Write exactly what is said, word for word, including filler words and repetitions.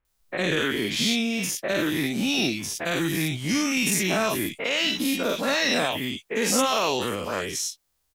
Everything needs, everything needs, everything you need to be healthy and keep the planet healthy is all over the place.